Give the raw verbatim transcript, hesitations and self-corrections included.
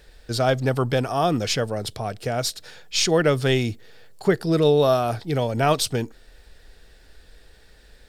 As I've never been on the Chevrons podcast, short of a quick little, uh, you know, announcement.